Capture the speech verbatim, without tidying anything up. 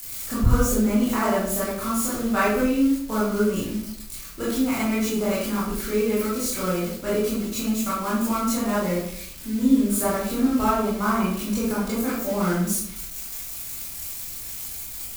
composed of many atoms that are constantly vibrating or moving. Looking at energy that it cannot be created or destroyed, but it can be changed from one form to another, means that our human body and mind can take on different forms